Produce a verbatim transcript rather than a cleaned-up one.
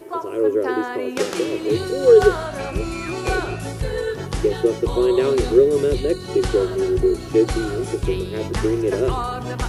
Titles are at least called or is it? Guess we'll have to find out and grill him at next big dog we were doing. Should be interesting. We'll have to bring it up.